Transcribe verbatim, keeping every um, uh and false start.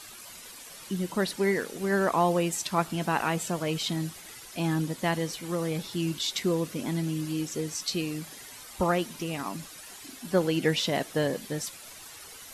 you know, of course, we're we're always talking about isolation, and that that is really a huge tool the enemy uses to break down the leadership, the this